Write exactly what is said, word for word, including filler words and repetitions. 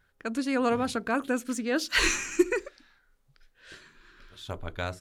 Că atunci el a rămas șocat când a spus ieși. Și-a pe acasă.